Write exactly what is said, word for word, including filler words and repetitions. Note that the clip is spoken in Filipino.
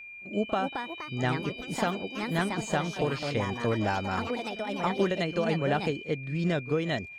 upa ng isang ng isang porsyento lamang. Ang ulat na ito ay mula kay Edwina Goynan